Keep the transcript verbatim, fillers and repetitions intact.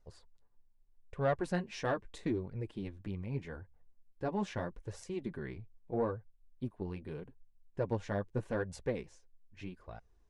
To represent sharp two in the key of B major, double sharp the C degree, or, equally good, double sharp the third space, G clef.